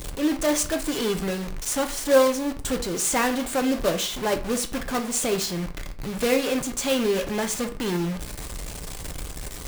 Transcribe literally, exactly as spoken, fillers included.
In the dusk of the evening, soft thrills and twitters sounded from the bush like whispered conversation, and very entertaining it must have been.